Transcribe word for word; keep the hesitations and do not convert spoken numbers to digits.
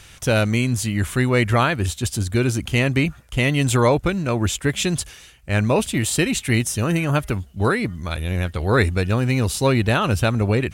It uh, means that your freeway drive is just as good as it can be. Canyons are open, no restrictions. And most of your city streets, the only thing you'll have to worry about, you don't even have to worry, but the only thing that'll slow you down is having to wait at